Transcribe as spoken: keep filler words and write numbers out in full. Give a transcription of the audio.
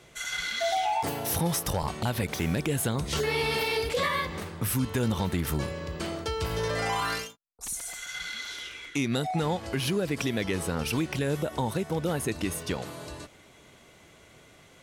France trois avec les magasins vous donne rendez-vous. Et maintenant, joue avec les magasins Jouet Club en répondant à cette question.